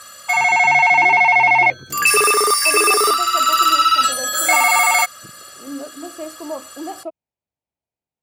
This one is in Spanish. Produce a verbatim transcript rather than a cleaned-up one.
No, no sé, es como una sola